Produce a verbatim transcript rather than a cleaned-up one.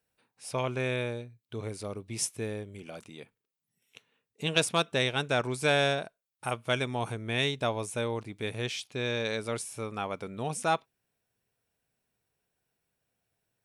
سال دو هزار و بیست میلادیه. این قسمت دقیقاً در روز اول ماه می دوازده اردیبهشت هزار و سیصد و نود و نه ضبط